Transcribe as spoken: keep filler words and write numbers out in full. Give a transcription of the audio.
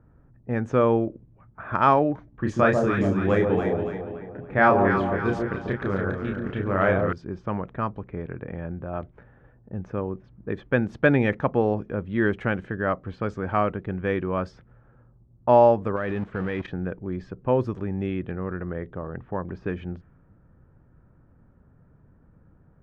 And so how precisely you label the calories for this particular, each particular item is, is somewhat complicated. And uh, and so they've been spending a couple of years trying to figure out precisely how to convey to us all the right information that we supposedly need in order to make our informed decisions.